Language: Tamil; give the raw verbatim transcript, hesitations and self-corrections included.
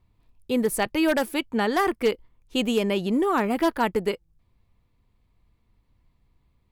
இந்த சட்டையோட ஃபிட் நல்லா இருக்கு. இது என்னை இன்னும் அழகா காட்டுது.